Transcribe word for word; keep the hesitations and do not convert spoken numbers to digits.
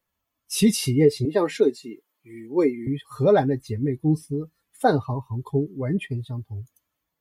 其企业形象设计与位于荷兰的姐妹公司泛航航空完全相同。